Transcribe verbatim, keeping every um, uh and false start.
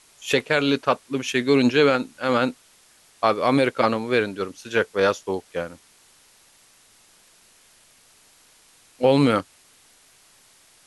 şekerli tatlı bir şey görünce ben hemen abi Americano'mu verin diyorum. Sıcak veya soğuk yani. Olmuyor.